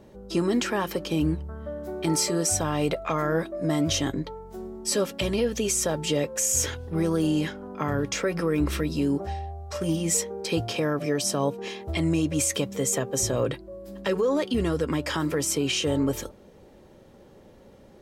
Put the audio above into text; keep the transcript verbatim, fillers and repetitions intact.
human trafficking, and suicide are mentioned. So if any of these subjects really are triggering for you, please take care of yourself and maybe skip this episode. I will let you know that my conversation with